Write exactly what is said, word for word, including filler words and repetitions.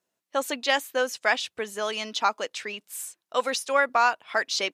He'll suggest those fresh Brazilian chocolate treats over store-bought, heart-shaped